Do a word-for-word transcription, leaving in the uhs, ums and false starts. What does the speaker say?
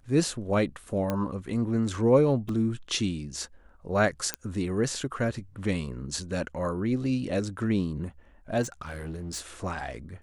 This white form of England's royal blue cheese lacks the aristocratic veins that are really as green as Ireland's flag.